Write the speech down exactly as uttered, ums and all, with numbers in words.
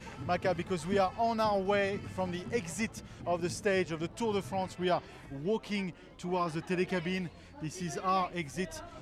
Maka, because we are on our way from the exit of the stage of the Tour de France. We are walking towards the telecabine. This is our exit.